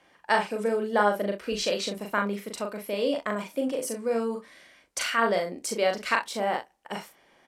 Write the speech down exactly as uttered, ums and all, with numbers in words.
uh, a real love and appreciation for family photography, and I think it's a real talent to be able to capture a,